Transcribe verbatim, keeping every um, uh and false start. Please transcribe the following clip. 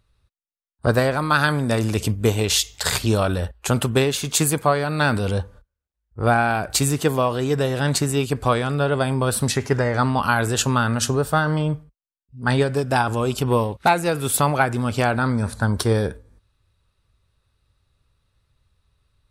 و دقیقا من همین دلیله که بهشت خیاله، چون تو بهشت چیزی پایان نداره و چیزی که واقعیه دقیقا چیزیه که پایان داره و این باعث میشه که دقیقا ما ارزش و معناشو بفهمیم. من یاد دعوایی که با بعضی از دوستام قدیما کردم میافتم که